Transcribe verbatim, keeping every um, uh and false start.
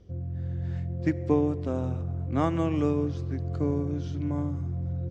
τίποτα να είναι όλος δικός μας.